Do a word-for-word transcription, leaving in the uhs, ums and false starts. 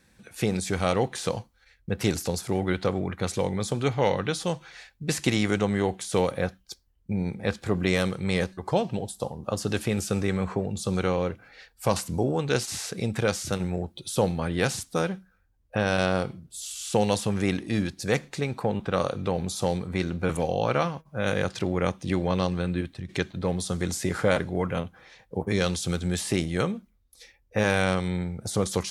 finns ju här också med tillståndsfrågor utav olika slag. Men som du hörde så beskriver de ju också ett, ett problem med ett lokalt motstånd. Alltså det finns en dimension som rör fastboendes intressen mot sommargäster. Eh, sådana som vill utveckling kontra de som vill bevara. Eh, jag tror att Johan använde uttrycket de som vill se skärgården och ön som ett museum. Eh, som ett sorts